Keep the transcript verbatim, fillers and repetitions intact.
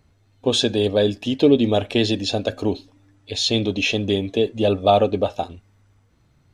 Possedeva il titolo di marchese di Santa Cruz, essendo discendente di Álvaro de Bazán.